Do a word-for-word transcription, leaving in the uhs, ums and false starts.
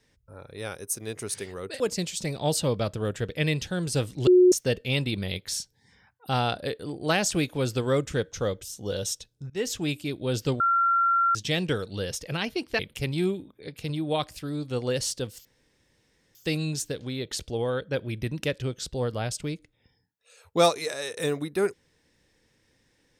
uh, yeah, it's an interesting road trip. What's interesting also about the road trip, and in terms of lists that Andy makes, uh, last week was the road trip tropes list. This week it was the gender list, and I think that can you can you walk through the list of things that we explore that we didn't get to explore last week? Well, yeah, and we don't.